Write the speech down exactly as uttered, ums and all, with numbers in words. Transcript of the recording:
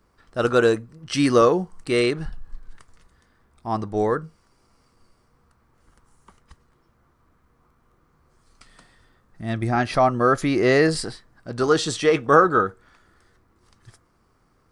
That'll go to G-Lo, Gabe, on the board. And behind Sean Murphy is a delicious Jake Burger.